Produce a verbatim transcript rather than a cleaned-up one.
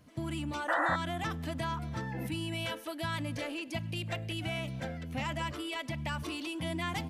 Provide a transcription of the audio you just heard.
पूरी मारो मार रखदा फीमे अफगान जही जट्टी पट्टी वे फायदा किया जट्टा फीलिंग ना